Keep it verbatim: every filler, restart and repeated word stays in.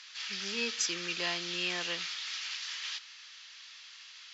дети миллионеры.